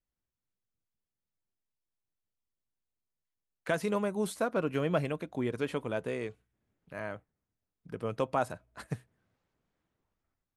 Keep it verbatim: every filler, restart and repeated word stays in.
Casi no me gusta, pero yo me imagino que cubierto de chocolate, ah, de pronto pasa.